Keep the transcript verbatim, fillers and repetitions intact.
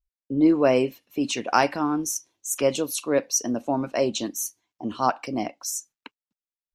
New Wave featured icons, scheduled scripts in the form of agents, and hot connects.